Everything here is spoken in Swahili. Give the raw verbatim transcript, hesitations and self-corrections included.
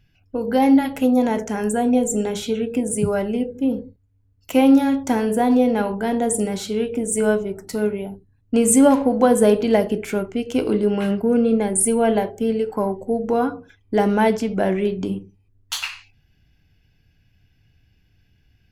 Uganda, Kenya na Tanzania zinashiriki ziwa lipi? Kenya, Tanzania na Uganda zinashiriki ziwa Victoria. Ni ziwa kubwa zaidi la kitropiki ulimwenguni na ziwa la pili kwa ukubwa la maji baridi.